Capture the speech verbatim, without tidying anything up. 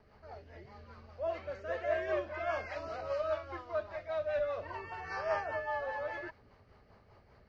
Volta, sai daí, Lucas!